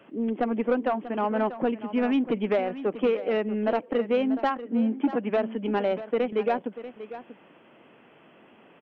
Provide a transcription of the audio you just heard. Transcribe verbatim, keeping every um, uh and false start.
Siamo di fronte a un fenomeno qualitativamente diverso che ehm, rappresenta un tipo diverso di malessere legato